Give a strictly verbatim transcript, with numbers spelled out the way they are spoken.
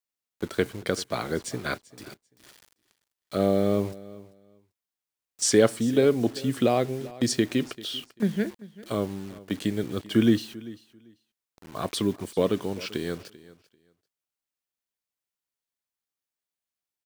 betreffend Gaspare Zinatti. Äh, sehr viele Motivlagen, die es hier gibt. Mhm. Ähm, beginnend natürlich im absoluten Vordergrund stehend